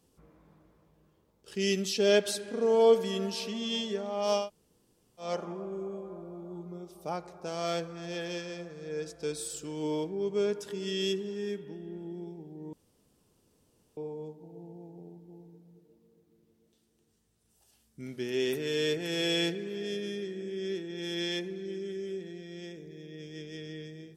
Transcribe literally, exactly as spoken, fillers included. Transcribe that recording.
Princeps provinciarum facta est sub tribu. Be